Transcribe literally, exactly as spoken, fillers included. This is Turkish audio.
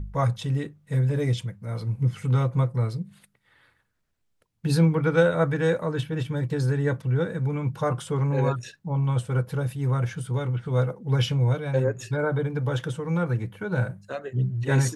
bahçeli evlere geçmek lazım. Nüfusu dağıtmak lazım. Bizim burada da habire alışveriş merkezleri yapılıyor. E bunun park sorunu var. Evet, Ondan sonra trafiği var, şusu var, busu var, ulaşımı var. Yani evet. beraberinde başka sorunlar da getiriyor da. Tabii. Yani